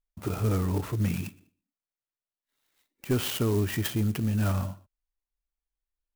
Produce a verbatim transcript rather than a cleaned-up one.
for her or for me. Just so she seemed to me now.